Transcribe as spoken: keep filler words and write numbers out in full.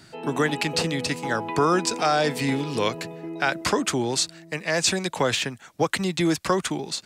We're going to continue taking our bird's eye view look at Pro Tools and answering the question, what can you do with Pro Tools?